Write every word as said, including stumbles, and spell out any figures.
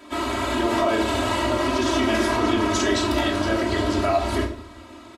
You know, probably just a few minutes before the demonstration ends. I think it was about fifty